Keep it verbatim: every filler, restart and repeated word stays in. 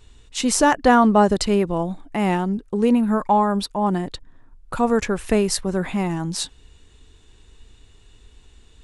She sat down by the table and, leaning her arms on it, covered her face with her hands.